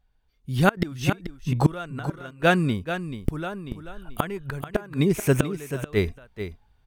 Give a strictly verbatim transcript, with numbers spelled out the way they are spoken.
ह्या दिवशी गुरांना रंगांनी, फुलांनी आणि घंटांनी सजवले जाते.